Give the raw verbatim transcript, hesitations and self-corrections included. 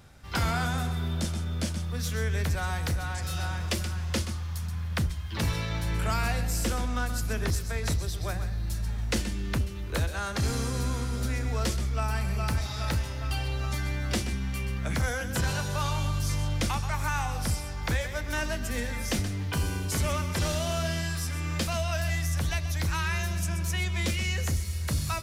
I was really dying, dying, dying, dying. Cried so much that his face was wet. Then I knew he was lying. I heard telephones, opera house, favorite melodies, so toys and boys, electric irons and T Vs.